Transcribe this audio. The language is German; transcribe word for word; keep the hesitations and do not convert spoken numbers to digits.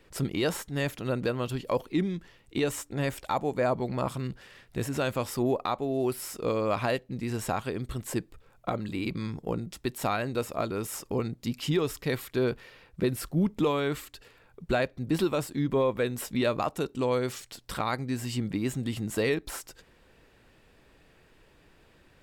zum ersten Heft und dann werden wir natürlich auch im ersten Heft Abo-Werbung machen. Das ist einfach so, Abos äh, halten diese Sache im Prinzip am Leben und bezahlen das alles und die Kioskhefte, wenn es gut läuft, bleibt ein bisschen was über, wenn es wie erwartet läuft, tragen die sich im Wesentlichen selbst.